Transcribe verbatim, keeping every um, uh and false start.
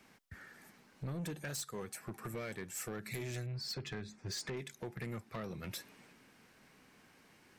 Mounted escorts were provided for occasions such as the State Opening of Parliament.